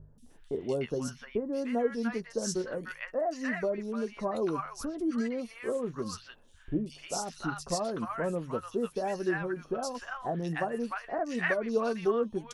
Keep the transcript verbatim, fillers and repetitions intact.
It was a bitter night in December, and everybody in the car was pretty near frozen. Pete stopped his car in front of the Fifth Avenue Hotel and invited everybody on board to